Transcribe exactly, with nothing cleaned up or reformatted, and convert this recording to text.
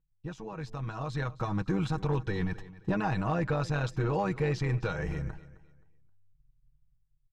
Ja suoristamme asiakkaamme tylsät rutiinit, ja näin aikaa säästyy oikeisiin töihin.